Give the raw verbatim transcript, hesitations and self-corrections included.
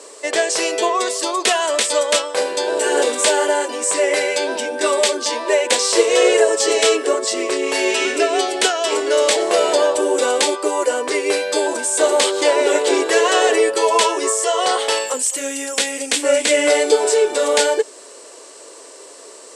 다시 볼 수가 없어. 다른 사랑이 생긴 건지 내가 싫어진 건지 no, no, no. 돌아올 거라 믿고 있어. yeah. 널 기다리고 있어. I'm still you waiting for. 내게 오직 너 하나